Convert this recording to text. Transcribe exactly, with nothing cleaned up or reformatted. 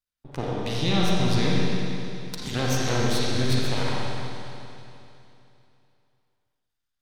pour bien se poser. Et là, c'est là où c'est mieux de se faire.